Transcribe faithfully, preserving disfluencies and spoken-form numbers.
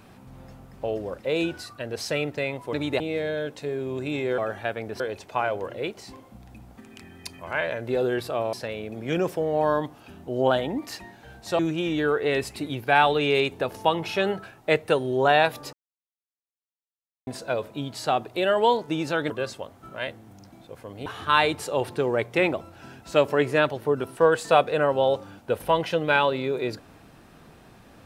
over eight, and the same thing for here to here are having this, it's pi over eight. All right, and the others are same uniform length. So here is to evaluate the function at the left of each subinterval. These are going to this one, right? So from here, heights of the rectangle. So for example, for the first subinterval, the function value is